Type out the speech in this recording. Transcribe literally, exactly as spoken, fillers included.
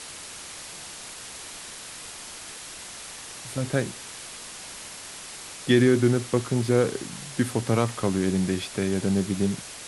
Zaten geriye dönüp bakınca bir fotoğraf kalıyor elinde işte, ya da ne bileyim